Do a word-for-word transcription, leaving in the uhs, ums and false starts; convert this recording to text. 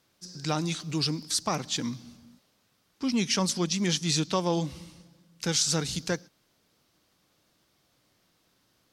dla nich dużym wsparciem. Później ksiądz Włodzimierz wizytował też z architektem